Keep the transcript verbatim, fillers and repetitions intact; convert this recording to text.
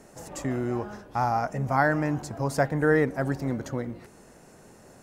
to uh, environment to post-secondary and everything in between.